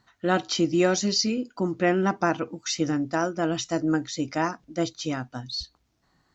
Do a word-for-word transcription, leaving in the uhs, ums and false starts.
L'arxidiòcesi comprèn la part occidental de l'estat mexicà de Chiapas.